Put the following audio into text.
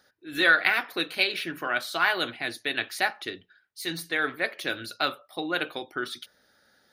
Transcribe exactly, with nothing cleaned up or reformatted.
Their application for asylum has been accepted, since they're victims of political persecution.